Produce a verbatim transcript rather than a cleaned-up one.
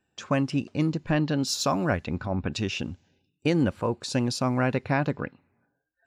twenty independent songwriting competition in the folk singer-songwriter category.